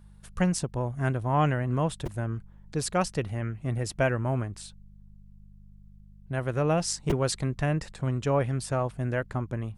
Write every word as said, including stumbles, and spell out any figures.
of principle and of honor in most of them, disgusted him in his better moments. Nevertheless, he was content to enjoy himself in their company.